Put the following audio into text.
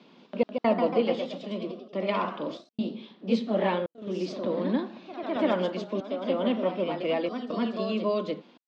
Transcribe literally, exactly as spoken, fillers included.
Gabbo delle associazioni di volontariato si disporranno sugli stone che metteranno a disposizione il proprio materiale informativo,